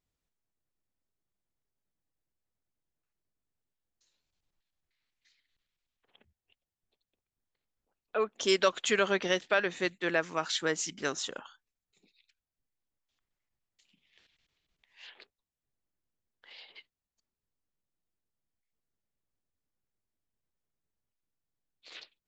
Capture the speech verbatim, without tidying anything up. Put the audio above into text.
Ok, donc tu ne regrettes pas le fait de l'avoir choisi, bien sûr.